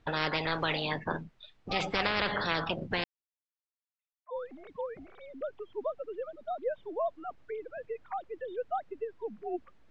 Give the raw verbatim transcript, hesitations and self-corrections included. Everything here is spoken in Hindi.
बना देना बढ़िया सा, जिससे ना मेरा खा के पे...